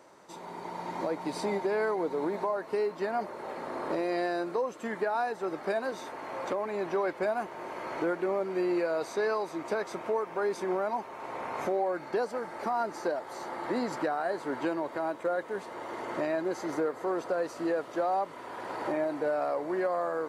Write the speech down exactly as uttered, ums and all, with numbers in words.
like you see there with a rebar cage in them. And those two guys are the Pennas, Tony and Joey Penna. They're doing the uh, sales and tech support bracing rental for Desert Concepts. These guys are general contractors, and this is their first I C F job. And uh, we are